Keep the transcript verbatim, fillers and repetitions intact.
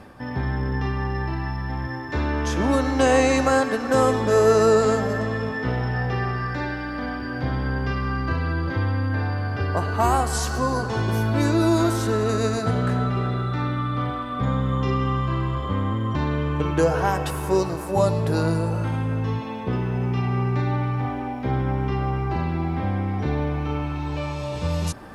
to a name and a number, a house full of music, and a hat full of wonder.